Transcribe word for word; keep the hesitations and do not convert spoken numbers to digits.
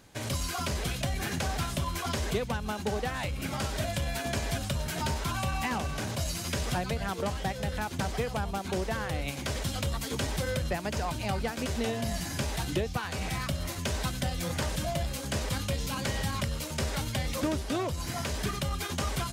เดี๋ยววางมัมโบได้แอลใครไม่ทำร็อกแบ็กนะครับทำเกรดวางมัมโบได้แต่มันจะออกแอลยากนิดนึงเดินไปสู้ๆ